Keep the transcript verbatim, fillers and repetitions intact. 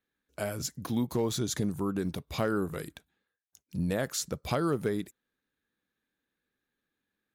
as glucose is converted into pyruvate. Next, the pyruvate